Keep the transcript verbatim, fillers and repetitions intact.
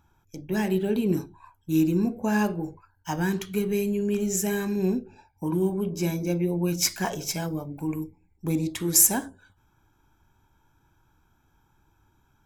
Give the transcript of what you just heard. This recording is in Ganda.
Eddwaliro lino lye limu ku ago abantu ge beenyumirizaamu olw'obujjanjabi obw'ekika ekya waggulu bwe lituusa